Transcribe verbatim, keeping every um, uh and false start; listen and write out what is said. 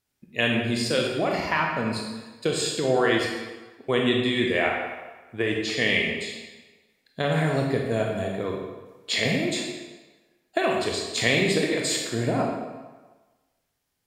And he says, what happens to stories when you do that? They change. And I look at that and I go, change? They don't just change, they get screwed up.